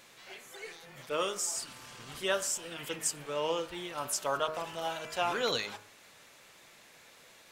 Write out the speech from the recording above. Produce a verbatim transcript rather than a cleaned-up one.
Those... He has invincibility on startup on that attack. Really?